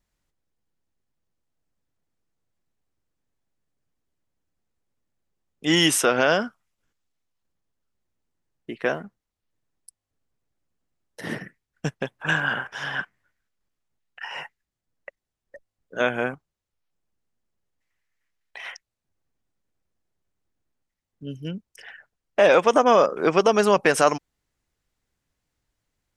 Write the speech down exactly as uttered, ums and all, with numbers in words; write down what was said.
Isso, aham. Fica. Aham. Uhum. É, eu vou dar uma, eu vou dar mais uma pensada